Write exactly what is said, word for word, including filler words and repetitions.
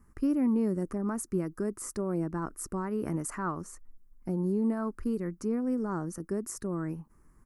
Peter knew that there must be a good story about Spotty and his house, and you know Peter dearly loves a good story.